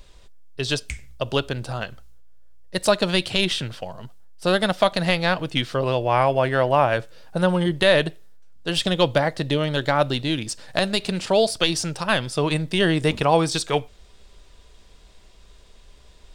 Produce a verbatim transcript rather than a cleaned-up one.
is just a blip in time. It's like a vacation for them. So they're going to fucking hang out with you for a little while while you're alive. And then when you're dead, they're just going to go back to doing their godly duties. And they control space and time. So in theory, they could always just go